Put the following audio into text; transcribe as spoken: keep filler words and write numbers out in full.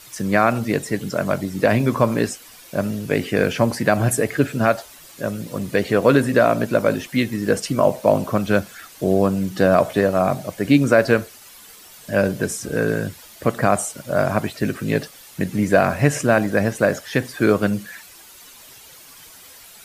vierzehn Jahren. Sie erzählt uns einmal, wie sie da hingekommen ist, ähm, welche Chance sie damals ergriffen hat ähm, und welche Rolle sie da mittlerweile spielt, wie sie das Team aufbauen konnte. Und äh, auf der auf der Gegenseite äh, des äh, Podcasts äh, habe ich telefoniert mit Lisa Hessler. Lisa Hessler ist Geschäftsführerin